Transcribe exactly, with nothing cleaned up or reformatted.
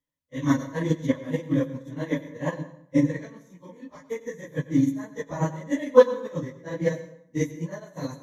El mandatario chiapaneco y la funcionaria federal entregaron cinco mil paquetes de fertilizante para tener el buen número de hectáreas destinadas a las